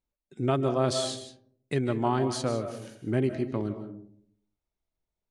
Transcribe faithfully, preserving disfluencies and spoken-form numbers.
nonetheless, in the minds of many people in